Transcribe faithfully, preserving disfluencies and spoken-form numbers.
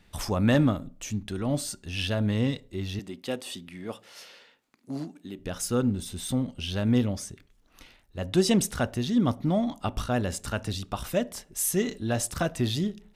Parfois même, tu ne te lances jamais et j'ai des cas de figure où les personnes ne se sont jamais lancées. La deuxième stratégie maintenant, après la stratégie parfaite, c'est la stratégie